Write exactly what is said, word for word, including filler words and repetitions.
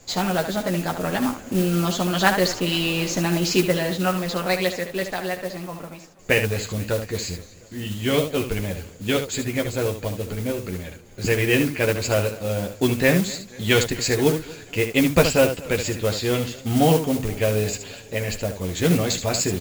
Això nosaltres no tenim cap problema. No som nosaltres qui se n'han eixit de les normes o regles establertes en Compromís. Per descomptat que sí. Jo el primer. Jo, si tinc que passar el pont, el primer, el primer. És evident que ha de passar eh, un temps. Jo estic segur que hem passat per situacions molt complicades en esta coalició. No és fàcil.